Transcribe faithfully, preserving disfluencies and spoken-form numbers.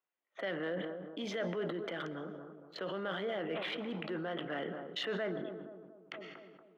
Sa veuve, Isabeau de Ternan, se remaria avec Philippe de Malleval, chevalier.